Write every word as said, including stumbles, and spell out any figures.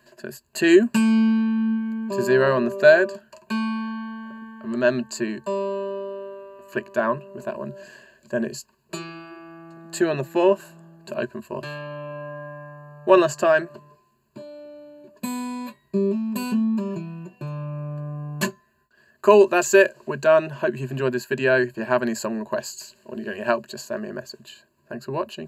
So it's two to zero on the third. And remember to flick down with that one. Then it's two on the fourth to open fourth. One last time. Cool, that's it. We're done. Hope you've enjoyed this video. If you have any song requests or you need any help, just send me a message. Thanks for watching.